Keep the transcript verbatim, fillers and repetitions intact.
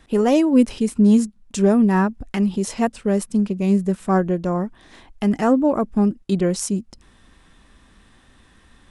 He lay with his knees drawn up and his head resting against the farther door, an elbow upon either seat.